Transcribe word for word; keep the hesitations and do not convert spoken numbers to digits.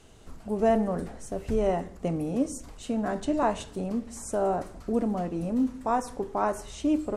guvernul să fie demis și în același timp să urmărim pas cu pas și